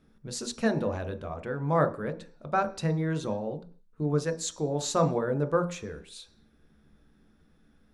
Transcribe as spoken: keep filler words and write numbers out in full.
Missus Kendall had a daughter, Margaret, about ten years old, who was at school somewhere in the Berkshires.